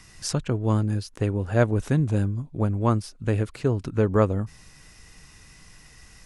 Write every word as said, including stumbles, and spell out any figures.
such a one as they will have within them when once they have killed their brother.